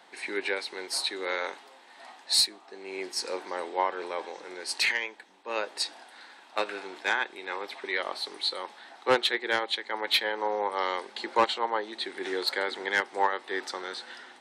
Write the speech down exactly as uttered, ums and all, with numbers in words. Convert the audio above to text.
a few adjustments to uh, suit the needs of my water level in this tank, but other than that, you know, it's pretty awesome. So go ahead and check it out, check out my channel, um, keep watching all my YouTube videos, guys. I'm going to have more updates on this